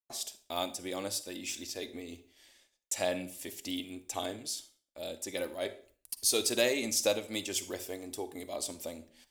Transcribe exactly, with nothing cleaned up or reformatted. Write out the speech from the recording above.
And to be honest, they usually take me ten, fifteen times uh, to get it right. So today, instead of me just riffing and talking about something,